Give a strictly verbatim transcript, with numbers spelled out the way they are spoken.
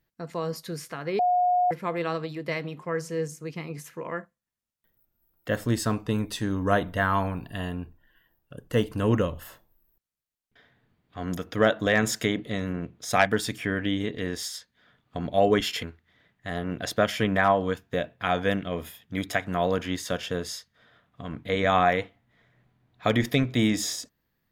uh, for us to study. There's probably a lot of Udemy courses we can explore. Definitely something to write down and uh, take note of. Um, the threat landscape in cybersecurity is um, always changing, and especially now with the advent of new technologies such as um, A I. How do you think these